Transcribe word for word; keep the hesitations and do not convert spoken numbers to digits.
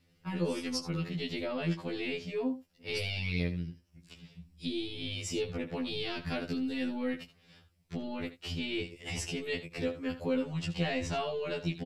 Yo, yo me acuerdo que yo llegaba del colegio eh, y siempre ponía Cartoon Network porque es que me, creo que me acuerdo mucho que a esa hora, tipo